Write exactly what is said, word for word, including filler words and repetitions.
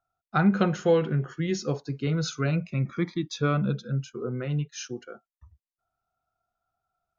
Uncontrolled increase of the game's rank can quickly turn it into a manic shooter.